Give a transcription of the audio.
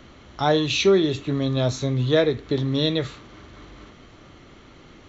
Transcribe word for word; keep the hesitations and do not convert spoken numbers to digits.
А еще есть у меня сын Ярик Пельменев.